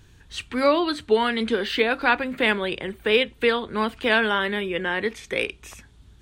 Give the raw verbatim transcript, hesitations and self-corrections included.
Spruill was born into a sharecropping family in Fayetteville, North Carolina, United States.